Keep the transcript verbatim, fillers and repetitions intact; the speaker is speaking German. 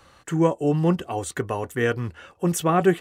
um- und ausgebaut werden, und zwar durch